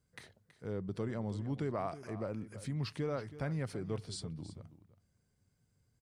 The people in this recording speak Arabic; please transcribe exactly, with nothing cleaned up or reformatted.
بطريقه مظبوطه، يبقى يبقى في مشكله تانية في اداره الصندوق ده.